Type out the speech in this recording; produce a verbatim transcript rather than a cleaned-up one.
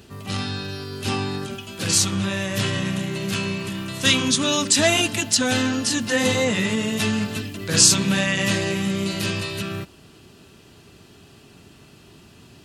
Bésame. Things will take a turn today. Bésame.